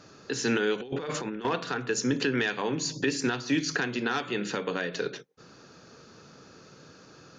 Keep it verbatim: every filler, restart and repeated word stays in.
ist in Europa vom Nordrand des Mittelmeerraums bis nach Südskandinavien verbreitet.